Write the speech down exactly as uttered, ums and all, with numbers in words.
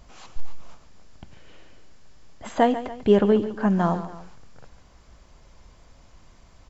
сайт первый канал